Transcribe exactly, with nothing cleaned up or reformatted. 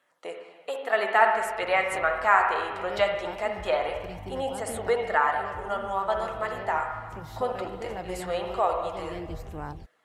E tra le tante esperienze mancate e i progetti in cantiere inizia a subentrare una nuova normalità con tutte le sue incognite.